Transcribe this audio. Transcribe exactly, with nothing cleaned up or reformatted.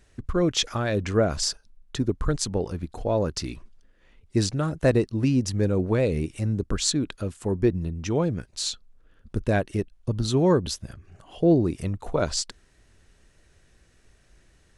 The approach I address to the principle of equality is not that it leads men away in the pursuit of forbidden enjoyments, but that it absorbs them wholly in quest